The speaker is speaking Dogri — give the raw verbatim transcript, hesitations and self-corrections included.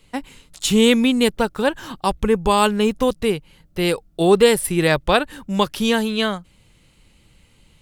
छे म्हीने तक्कर अपने बाल नेईं धोते ते ओह्‌दे सिरै पर मक्खियां हियां।